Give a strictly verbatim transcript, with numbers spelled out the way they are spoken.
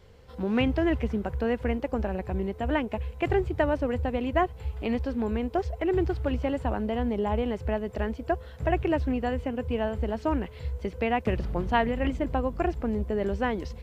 momento en el que se impactó de frente contra la camioneta blanca que transitaba sobre esta vialidad. En estos momentos, elementos policiales abanderan el área en la espera de tránsito para que las unidades sean retiradas de la zona. Se espera que el responsable realice el pago correspondiente de los daños.